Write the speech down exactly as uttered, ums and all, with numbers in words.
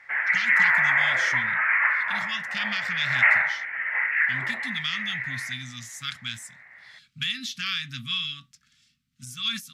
Dort hacken die Welt schon. Und ich wollte kein machen, wer hackisch. Und man guckt in dem anderen Pusik, ist das Sach besser. Wenn steht der Wort, so ist